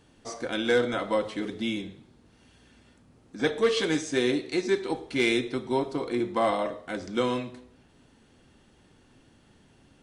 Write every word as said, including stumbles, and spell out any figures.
And learn about your deen. The question is say, is it okay to go to a bar as long